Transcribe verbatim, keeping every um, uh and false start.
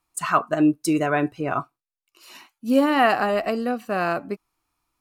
to help them do their own P R. Yeah, I, I love that.